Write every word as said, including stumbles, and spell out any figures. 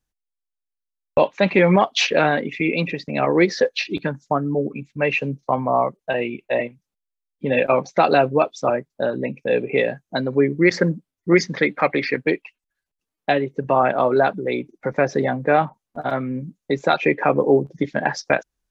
Well, thank you very much. Uh, if you're interested in our research, you can find more information from our a, a you know our StatLab website uh, linked over here. And we recent recently published a book edited by our lab lead, Professor Yang Gao. Um, it's actually covered all the different aspects